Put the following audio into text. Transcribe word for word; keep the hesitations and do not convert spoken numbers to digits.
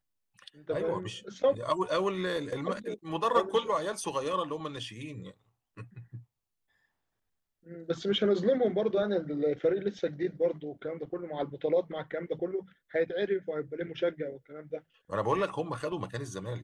انت ايوه، فاهم مش بس هم او او ال- الم- برضه المدرج مش كله عيال صغيره اللي هم الناشئين يعني. بس مش هنظلمهم برضه، يعني الفريق لسه جديد برضه، والكلام ده كله مع البطولات مع الكلام ده كله هيتعرف وهيبقى ليه مشجع والكلام ده. وانا بقول لك هم خدوا مكان الزمالك.